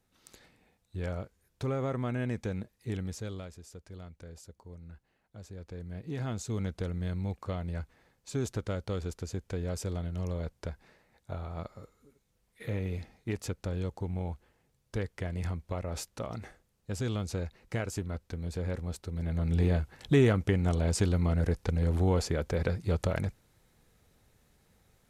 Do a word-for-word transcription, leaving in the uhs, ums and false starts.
Ja tulee varmaan eniten ilmi sellaisissa tilanteissa, kun asiat ei mene ihan suunnitelmien mukaan ja syystä tai toisesta sitten jää sellainen olo, että ää, ei itse tai joku muu teekään ihan parastaan. Ja silloin se kärsimättömyys ja hermostuminen on liian, liian pinnalla ja sille mä oon yrittänyt jo vuosia tehdä jotain,